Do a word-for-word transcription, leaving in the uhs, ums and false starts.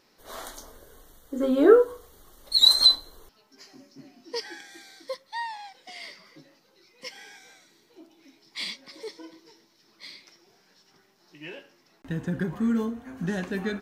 Is it you? You get it? That's a good poodle. That's a good